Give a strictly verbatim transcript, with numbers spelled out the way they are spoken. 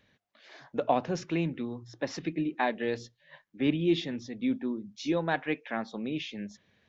The authors claim to specifically address variations due to geometric transformations.